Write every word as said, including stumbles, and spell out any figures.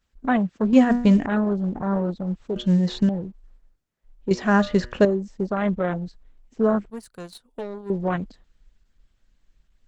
Fine, for he had been hours and hours on foot in the snow. His hat, his clothes, his eyebrows, his large whiskers, all were white.